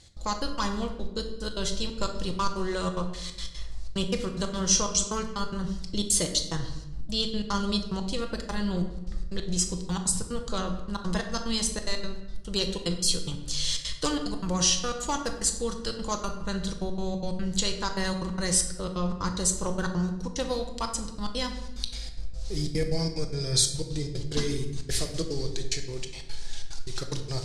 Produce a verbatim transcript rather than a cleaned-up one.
Cu atât mai mult cu cât știm că primarul municipiului, domnul George Zoltan, lipsește. Din anumite motive pe care nu le discutăm astăzi, nu că n-am vrea, dar nu este subiectul emisiunii. Domnule Gomboș, foarte pe scurt, încă o dată pentru cei care urmăresc acest program, cu ce vă ocupați în primăria? Eu am în subordine trei, de fapt două T C-uri, adică